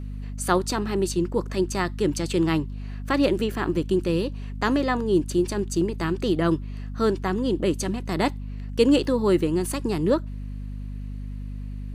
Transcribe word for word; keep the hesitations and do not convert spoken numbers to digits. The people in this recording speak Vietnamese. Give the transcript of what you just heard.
sáu trăm hai mươi chín cuộc thanh tra kiểm tra chuyên ngành, phát hiện vi phạm về kinh tế tám mươi lăm nghìn chín trăm chín mươi tám tỷ đồng, hơn tám nghìn bảy trăm ha đất, kiến nghị thu hồi về ngân sách nhà nước